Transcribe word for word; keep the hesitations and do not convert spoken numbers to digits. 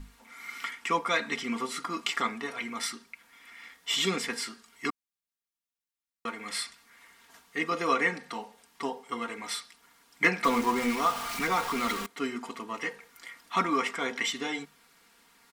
教会歴に基づく機関であります。四旬節、よく呼ばれます。英語ではレントと呼ばれます。レントの語源は長くなるという言葉で、春が控えて次第に